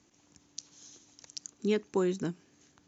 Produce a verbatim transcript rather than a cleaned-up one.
нет поезда